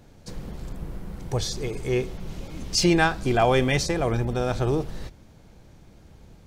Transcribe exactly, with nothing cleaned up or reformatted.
Pues eh, eh, China y la O M S, la Organización Mundial de la Salud,